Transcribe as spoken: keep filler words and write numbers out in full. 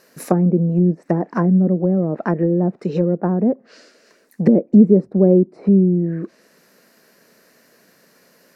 finding news that I'm not aware of. I'd love to hear about it. The easiest way to